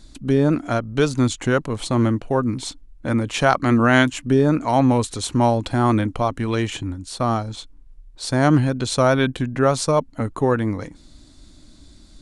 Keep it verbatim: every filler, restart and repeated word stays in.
being a business trip of some importance, and the Chapman Ranch being almost a small town in population and size, Sam had decided to dress up accordingly.